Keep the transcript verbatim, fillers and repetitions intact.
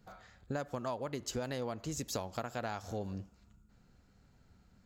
และผลออกว่าติดเชื้อในวันที่สิบสองกรกฎาคม